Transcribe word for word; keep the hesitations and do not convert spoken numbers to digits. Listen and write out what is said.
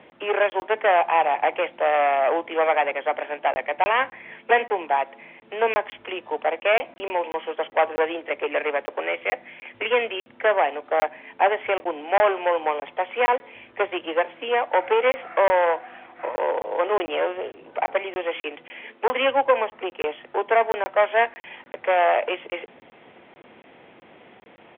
i resulta que ara, aquesta última vegada que es va presentar de català, l'han tombat. No m'explico per què, i molts Mossos d'Esquadra de dintre que ell ha arribat a conèixer li han dit que, bueno, que ha de ser algun molt, molt, molt especial, que es digui García o Pérez o, o, o Núñez, apellidos així. Voldria que m'ho expliqués. Ho trobo una cosa que és... és...